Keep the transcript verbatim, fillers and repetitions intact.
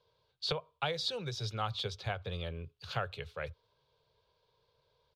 So I assume this is not just happening in Kharkiv, right?